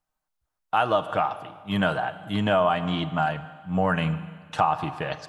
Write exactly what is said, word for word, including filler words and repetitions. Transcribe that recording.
I love coffee. You know that. You know I need my morning coffee fix.